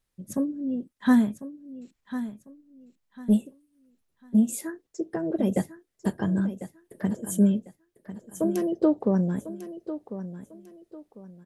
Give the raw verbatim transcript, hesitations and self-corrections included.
そんなに、はい、そんなに、はい、そんなに、はい、に、さんじかんぐらいだったかな、だからですね。そんなに遠くはない。そんなに遠くはない。そんなに遠くはない。